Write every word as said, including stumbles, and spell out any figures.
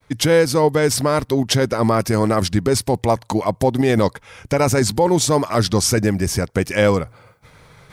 ČSOB Smart účet a máte ho navždy bez poplatku a podmienok. Teraz aj s bonusom až do sedemdesiatpäť eur.